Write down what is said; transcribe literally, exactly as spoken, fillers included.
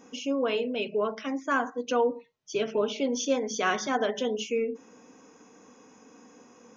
区为美国堪萨斯州杰佛逊县辖下的镇区。